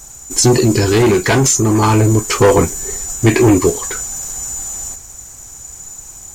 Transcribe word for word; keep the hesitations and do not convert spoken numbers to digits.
sind in der Regel ganz normale Motoren mit Unwucht.